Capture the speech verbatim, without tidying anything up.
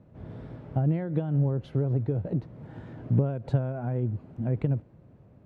An air gun works really good, but uh, I, I can